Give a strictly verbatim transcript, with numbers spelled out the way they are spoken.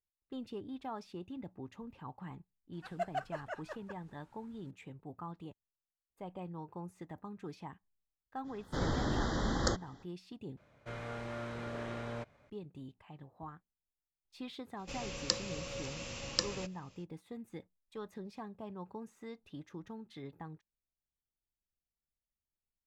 并且依照协定的补充条款，以成本价不限量的供应全部高电。在盖诺公司的帮助下，冈维茨站上的老爹西点遍地开了花。其实早在几十年前，卢文老爹的孙子就曾向盖诺公司提出终止当